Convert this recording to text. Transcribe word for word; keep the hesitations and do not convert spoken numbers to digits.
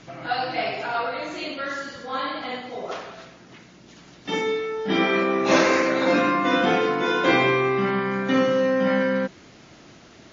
Okay, uh, we're going to sing verses one and four.